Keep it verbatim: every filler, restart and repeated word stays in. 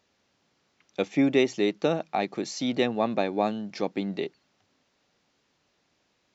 a few days later I could see them one by one dropping dead